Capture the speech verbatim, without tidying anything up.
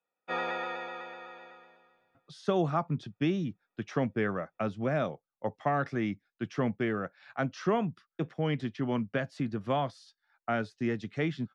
So happened to be the Trump era as well, or partly the Trump era. And Trump appointed your one Betsy DeVos as the education